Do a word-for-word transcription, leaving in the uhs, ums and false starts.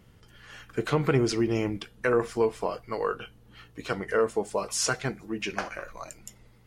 The company was renamed Aeroflot Nord, becoming Aeroflot's second regional airline.